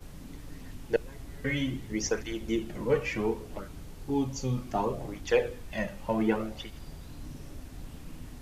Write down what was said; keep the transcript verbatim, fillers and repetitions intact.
The library recently did a roadshow on Hu Tsu Tau Richard and Owyang Chi.